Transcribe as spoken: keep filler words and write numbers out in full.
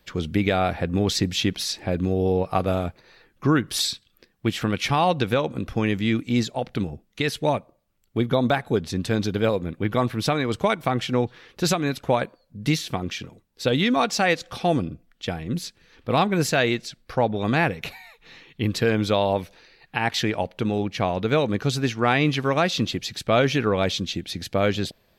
which was bigger, had more SIB ships, had more other groups, which from a child development point of view is optimal. Guess what? We've gone backwards in terms of development. We've gone from something that was quite functional to something that's quite dysfunctional. So you might say it's common, James, but I'm going to say it's problematic in terms of actually optimal child development because of this range of relationships, exposure to relationships, exposures